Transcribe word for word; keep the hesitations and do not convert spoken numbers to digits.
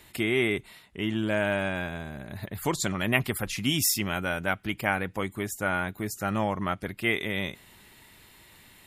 che il, forse non è neanche facilissima da, da applicare poi questa, questa norma, perché... Eh,